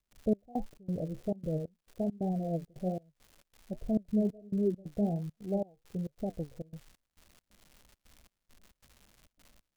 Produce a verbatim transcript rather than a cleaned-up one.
Their costume of a Sunday, some manner of the hair, a point nobody knew but them, lost in the sepulchre.